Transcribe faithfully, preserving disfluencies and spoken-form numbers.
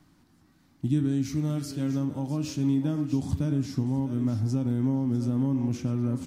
میگه به ایشون عرض کردم آقا شنیدم دختر شما به محضر امام زمان مشرف